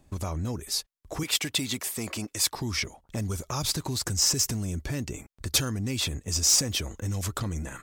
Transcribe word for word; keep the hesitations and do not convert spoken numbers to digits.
without notice. Quick strategic thinking is crucial, and with obstacles consistently impending, determination is essential in overcoming them.